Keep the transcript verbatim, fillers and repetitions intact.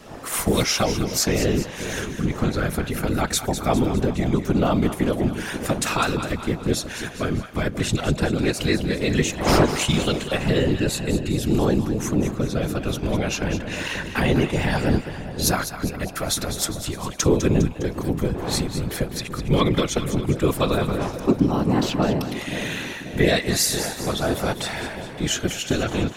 Vorschauen zählen. Und Nicole einfach die Verlagsprogramme unter die Lupe nahm mit wiederum fatalem Ergebnis beim weiblichen Anteil. Und jetzt lesen wir ähnlich schockierend Erhellendes in diesem neuen Buch von Nicole Seifert, das morgen erscheint. Einige Herren sagten etwas dazu. Die Autorinnen der Gruppe siebenundvierzig. Guten Morgen, Deutschland von Kultur, Frau Seifert. Guten Morgen, Herr Scholl. Wer ist, Frau Seifert, die Schriftstellerin